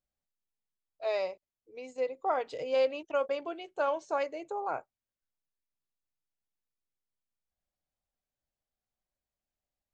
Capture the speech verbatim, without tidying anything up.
É, misericórdia. E aí ele entrou bem bonitão, só e deitou lá.